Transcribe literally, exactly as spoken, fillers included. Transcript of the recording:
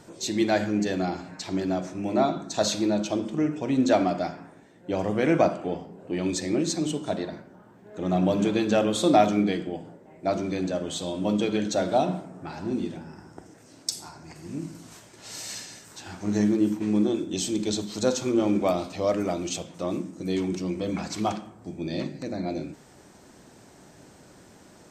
집이나 형제나 자매나 부모나 자식이나 전토를 벌인 자마다 여러 배를 받고 또 영생을 상속하리라. 그러나 먼저 된 자로서 나중되고 나중된 자로서 먼저 될 자가 많으니라. 아멘. 자, 우리가 읽은 이 본문은 예수님께서 부자 청년과 대화를 나누셨던 그 내용 중 맨 마지막 부분에 해당하는